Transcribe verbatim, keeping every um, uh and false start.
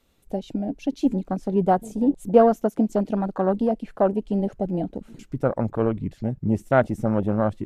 Jesteśmy przeciwni konsolidacji z Białostockim Centrum Onkologii jakichkolwiek innych podmiotów. Szpital onkologiczny nie straci samodzielności